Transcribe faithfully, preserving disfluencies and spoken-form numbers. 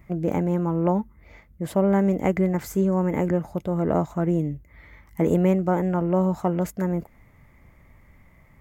بأمام الله، يصلى من أجل نفسه ومن أجل الخطاة الآخرين. الإيمان بأن الله خلصنا من